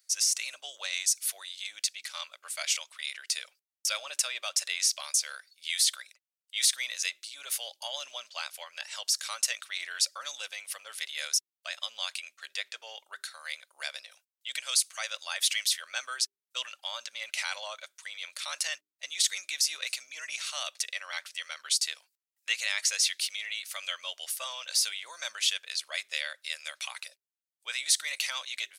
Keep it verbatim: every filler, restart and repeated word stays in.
sustainable ways for you to become a professional creator too. So I want to tell you about today's sponsor, Uscreen. Uscreen is a beautiful all-in-one platform that helps content creators earn a living from their videos by unlocking predictable, recurring revenue. You can host private live streams for your members, build an on-demand catalog of premium content, and Uscreen gives you a community hub to interact with your members too. They can access your community from their mobile phone, so your membership is right there in their pocket. With a Uscreen account, you get